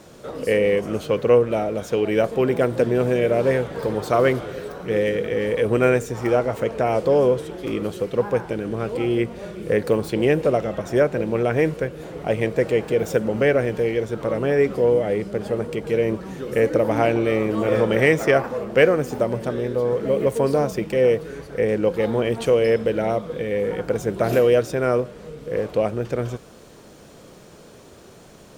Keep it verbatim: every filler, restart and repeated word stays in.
Eh, nosotros, la, la seguridad pública en términos generales, como saben, eh, eh, es una necesidad que afecta a todos y nosotros pues tenemos aquí el conocimiento, la capacidad, tenemos la gente. Hay gente que quiere ser bombero, hay gente que quiere ser paramédico, hay personas que quieren eh, trabajar en, en manejo de emergencia, pero necesitamos también lo, lo, los fondos, así que eh, lo que hemos hecho es, ¿verdad?, eh, presentarle hoy al Senado eh, todas nuestras necesidades.